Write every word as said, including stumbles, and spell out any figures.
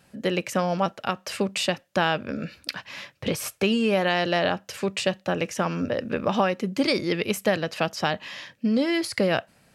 Det är liksom om att, att fortsätta prestera eller att fortsätta liksom ha ett driv istället för att så här, nu ska jag